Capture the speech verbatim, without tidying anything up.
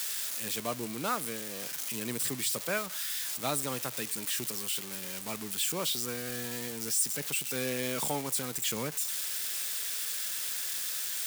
שבעל בול מונה, ועניינים התחילו להשתפר, ואז גם הייתה את ההתנגשות הזו של בעל בול ושועה, שזה סיפק פשוט חומר מצוין לתקשורת.